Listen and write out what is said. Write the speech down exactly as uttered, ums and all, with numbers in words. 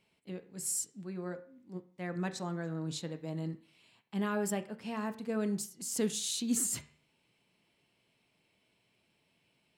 it was, we were there much longer than we should have been. And, and I was like, okay, I have to go. And so she's,